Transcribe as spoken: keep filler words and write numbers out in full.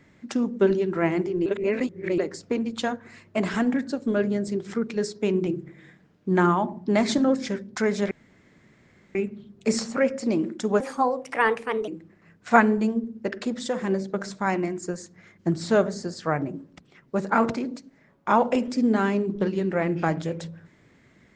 two billion rand in expenditure and hundreds of millions in fruitless spending. Now, National Treasury is threatening to withhold grant funding, funding that keeps Johannesburg's finances and services running. Without it, our eighty-nine billion rand budget